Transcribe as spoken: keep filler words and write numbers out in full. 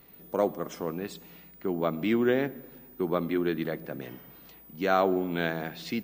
Prou persones que ho van viure, que ho van viure directament. Hi ha una cita